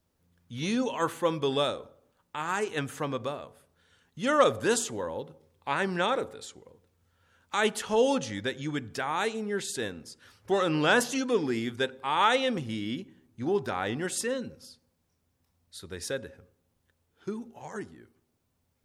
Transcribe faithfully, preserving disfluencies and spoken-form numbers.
You are from below. I am from above. You're of this world. I'm not of this world. I told you that you would die in your sins, for unless you believe that I am he, you will die in your sins. So they said to him, Who are you?